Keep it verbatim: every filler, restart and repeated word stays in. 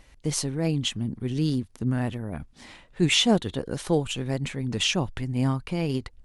This arrangement relieved the murderer, who shuddered at the thought of entering the shop in the arcade.